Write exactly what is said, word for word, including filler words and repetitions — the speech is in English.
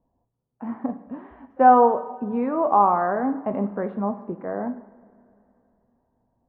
So you are an inspirational speaker.